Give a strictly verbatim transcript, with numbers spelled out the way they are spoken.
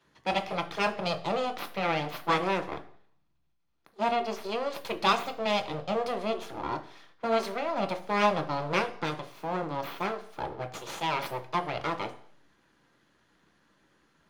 that it can accompany any experience whatever. Yet it is used to designate an individual who is really definable not by the formal selfhood which he shares with every other